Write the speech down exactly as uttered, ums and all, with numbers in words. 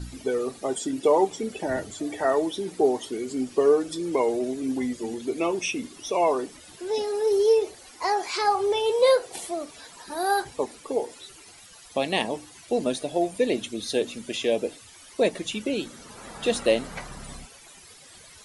There, I've seen dogs and cats and cows and horses and birds and moles and weasels, but no sheep. Sorry. Will you uh, help me look for her? Of course. By now, almost the whole village was searching for Sherbet. Where could she be? Just then,